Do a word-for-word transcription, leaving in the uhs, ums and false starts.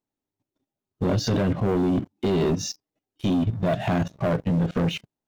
Blessed and holy is he that hath part in the first